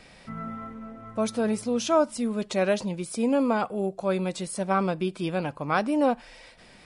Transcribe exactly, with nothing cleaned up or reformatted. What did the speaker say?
Poštovani slušaoci, u večerašnjim visinama u kojima će sa vama biti Ivana Komadina,